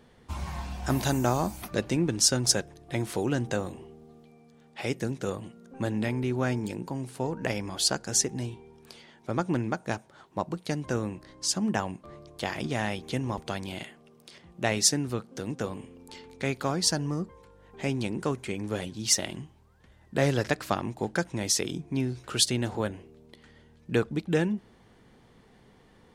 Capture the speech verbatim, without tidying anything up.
Âm thanh đó là tiếng bình sơn xịt đang phủ lên tường. Hãy tưởng tượng mình đang đi qua những con phố đầy màu sắc ở Sydney, và mắt mình bắt gặp một bức tranh tường sống động trải dài trên một tòa nhà, đầy sinh vật tưởng tượng, cây cối xanh mướt hay những câu chuyện về di sản. Đây là tác phẩm của các nghệ sĩ như Christina Huynh, được biết đến